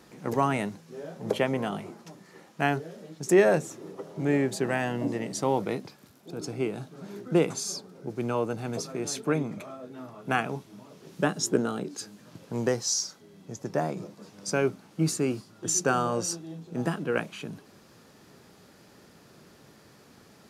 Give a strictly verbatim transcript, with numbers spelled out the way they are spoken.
Orion and Gemini. Now, as the Earth moves around in its orbit, so to here, this will be Northern Hemisphere spring. Now, that's the night, and this is the day. So you see the stars in that direction.